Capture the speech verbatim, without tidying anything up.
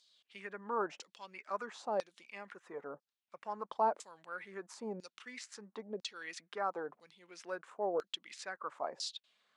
He had emerged upon the other side of the amphitheater, upon the platform where he had seen the priests and dignitaries gathered when he was led forward to be sacrificed.